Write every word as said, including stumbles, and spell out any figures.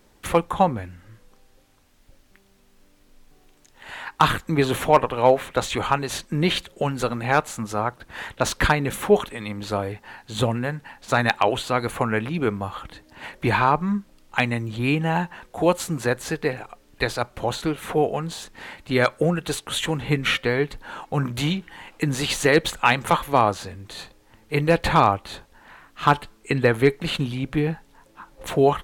vollkommen. Achten wir sofort darauf, dass Johannes nicht unseren Herzen sagt, dass keine Furcht in ihm sei, sondern seine Aussage von der Liebe macht. Wir haben einen jener kurzen Sätze der, des Apostels vor uns, die er ohne Diskussion hinstellt und die in sich selbst einfach wahr sind. In der Tat hat in der wirklichen Liebe Furcht